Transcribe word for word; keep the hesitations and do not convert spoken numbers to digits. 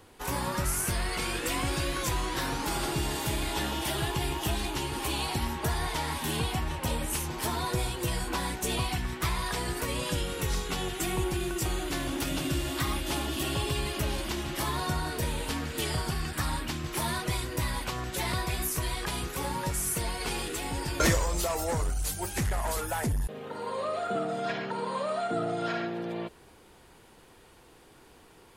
Música online.